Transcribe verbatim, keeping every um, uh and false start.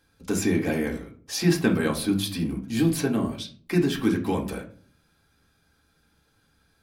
Da C H R. Se esse também é o seu destino, junte-se a nós. Cada escolha conta.